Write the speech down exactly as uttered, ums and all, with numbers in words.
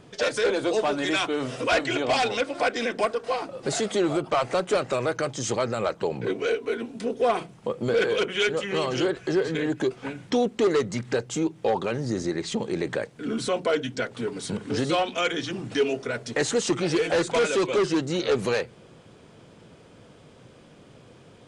Est-ce que les autres panélistes peuvent... Il faudrait qu'il parle, mais il ne faut pas dire n'importe quoi. Mais si tu ne veux pas, toi, tu entendras quand tu seras dans la tombe. Mais, mais, pourquoi mais, euh, je, non, non, je, je, je dis que toutes les dictatures organisent des élections et les gagnent. Nous ne sommes pas une dictature, monsieur. Nous je sommes dis, un régime démocratique. Est-ce que ce que je, est-ce que, ce que je dis est vrai?